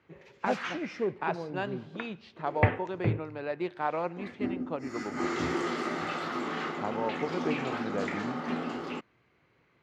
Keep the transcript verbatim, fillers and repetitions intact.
اصلا چی شد اصلا هیچ توافق بین المللی قرار نیست که این کاری رو بکنه. توافق بین المللی